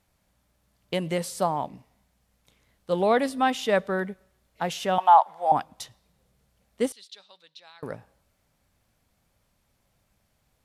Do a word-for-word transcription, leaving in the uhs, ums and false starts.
in this psalm. The Lord is my shepherd, I shall not want. This is Jehovah Jireh.